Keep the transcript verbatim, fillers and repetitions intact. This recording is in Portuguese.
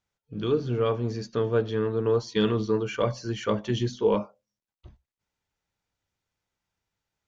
Duas jovens estão vadeando no oceano usando shorts e shorts de suor.